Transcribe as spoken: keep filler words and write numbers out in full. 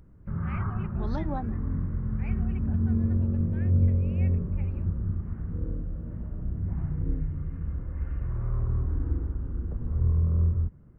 والله وانا عايزه اقولك اصلا ان انا ما بسمعش غير كاريوكي.